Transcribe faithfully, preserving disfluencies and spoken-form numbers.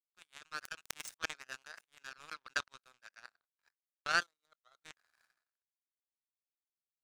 ఏమాత్రం తీసిపోని విధంగా ఈయన రోల్ ఉండబోతుందట. బాలయ్య బాబీ